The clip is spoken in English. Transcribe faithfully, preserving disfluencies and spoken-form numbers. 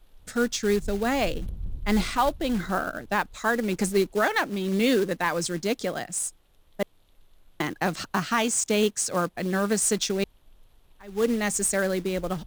her truth away and helping her, that part of me, because the grown-up me knew that that was ridiculous. But of a high stakes or a nervous situation, I wouldn't necessarily be able to